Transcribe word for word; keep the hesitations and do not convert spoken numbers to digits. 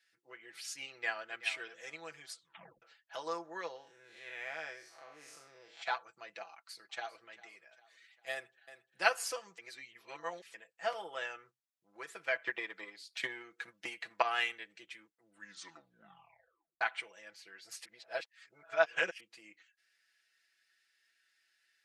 what you're seeing now, and I'm sure that anyone who's hello world, yeah, chat with my docs or chat with my data, and and that's something is we remember in an L L M with a vector database to com- be combined and get you reasonable actual answers instead of that